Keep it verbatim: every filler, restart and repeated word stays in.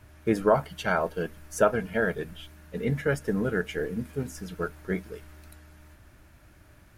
His rocky childhood, Southern heritage, and interest in literature influenced his work greatly.